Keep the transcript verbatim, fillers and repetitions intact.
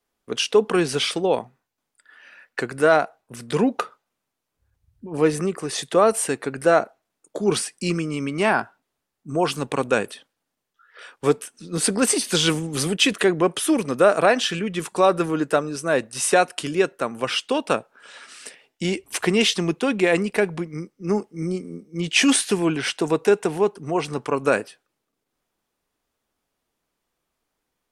Вот что произошло, когда вдруг возникла ситуация, когда курс имени меня можно продать? Вот, ну согласитесь, это же в- звучит как бы абсурдно, да? Раньше люди вкладывали там, не знаю, десятки лет там во что-то, и в конечном итоге они как бы н- ну, не, не чувствовали, что вот это вот можно продать.